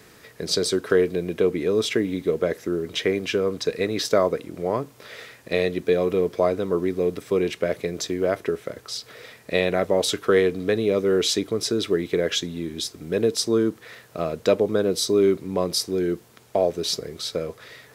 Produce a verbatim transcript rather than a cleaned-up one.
And since they're created in Adobe Illustrator, you go back through and change them to any style that you want, and you'll be able to apply them or reload the footage back into After Effects. And I've also created many other sequences where you could actually use the minutes loop, uh, double minutes loop, months loop, all this thing. So